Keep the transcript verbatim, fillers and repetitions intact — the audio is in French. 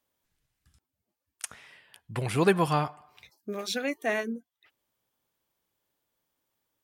Bonjour Déborah. Bonjour Ethan.